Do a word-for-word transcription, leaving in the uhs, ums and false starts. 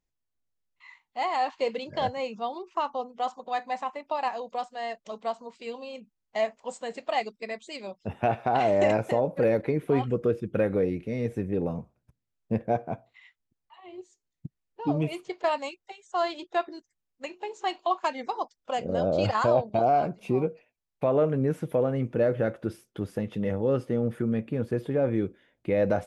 É, eu fiquei brincando aí. Vamos, por favor, no próximo, como vai começar a temporada, o próximo, é, o próximo filme é constante esse prego, porque não é possível. É, só o prego. Quem foi que Nossa, botou esse prego aí? Quem é esse vilão? é isso. Tu Não, me... e tipo, ela nem pensou em, e pior que nem pensou em colocar de volta o prego, não, tirar ou botar Ah, de volta. tira. Falando nisso, falando em prego, já que tu, tu sente nervoso, tem um filme aqui, não sei se tu já viu, que é da